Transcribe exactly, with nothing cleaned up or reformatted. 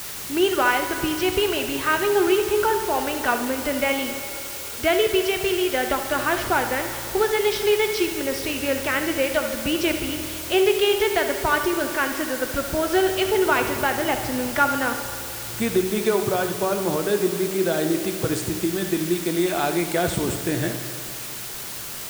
Meanwhile, the B J P may be having a rethink on forming government in Delhi. Delhi B J P leader Doctor Harshvardhan, who was initially the chief ministerial candidate of the B J P, indicated that the party will consider the proposal if invited by the Lieutenant Governor. कि दिल्ली के उपराज्यपाल महोदय दिल्ली की राजनीतिक परिस्थिति में दिल्ली के लिए आगे क्या सोचते हैं